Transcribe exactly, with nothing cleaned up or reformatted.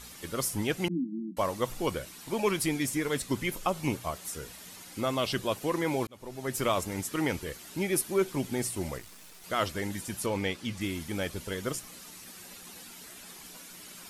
нет минимального порога входа. Вы можете инвестировать, купив одну акцию. На нашей платформе можно пробовать разные инструменты, не рискуя крупной суммой. Каждая инвестиционная идея United Traders